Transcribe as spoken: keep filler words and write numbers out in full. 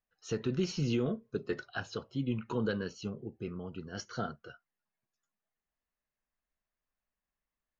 Cette décision peut être assortie d'une condamnation au paiement d'une astreinte.